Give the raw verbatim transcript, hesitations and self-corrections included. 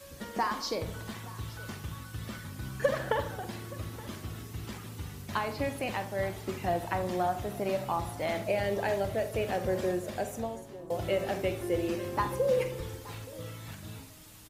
Fashion. I chose Saint Edward's because I love the city of Austin. And I love that Saint Edward's is a small school in a big city. That's me.